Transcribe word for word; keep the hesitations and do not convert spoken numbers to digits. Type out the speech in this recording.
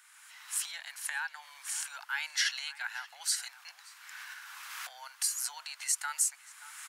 vier Entfernungen für einen Schläger herausfinden und so die Distanzen